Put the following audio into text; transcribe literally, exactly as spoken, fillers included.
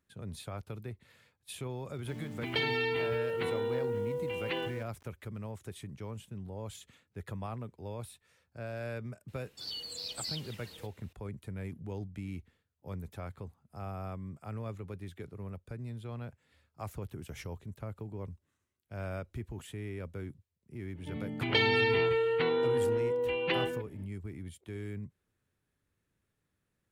on Saturday. So it was a good victory. Uh, it was a well-needed victory after coming off the St Johnstone loss, the Kilmarnock loss. Um, but I think the big talking point tonight will be on the tackle. Um, I know everybody's got their own opinions on it. I thought it was a shocking tackle, Gordon. Uh, people say about he was a bit clumsy. It was late. I thought he knew what he was doing.